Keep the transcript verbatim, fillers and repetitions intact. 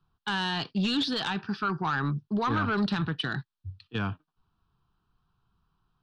Uh, usually I prefer warm, warmer yeah. room temperature. Yeah.